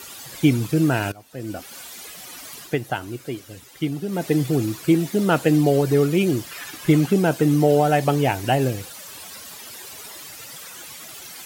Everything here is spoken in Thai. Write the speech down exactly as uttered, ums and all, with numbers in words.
พิมพ์ขึ้นมาแล้วเป็นแบบเป็นสามมิติเลยพิมพ์ขึ้นมาเป็นหุ่นพิมพ์ขึ้นมาเป็นโมเดลลิ่งพิมพ์ขึ้นมาเป็นโมอะไรบางอย่างได้เลย